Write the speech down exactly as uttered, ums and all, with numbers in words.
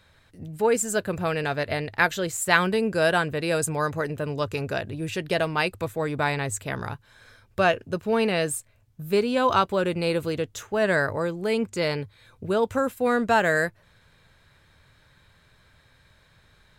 Voice is a component of it, and actually sounding good on video is more important than looking good. You should get a mic before you buy a nice camera. But the point is, video uploaded natively to Twitter or LinkedIn will perform better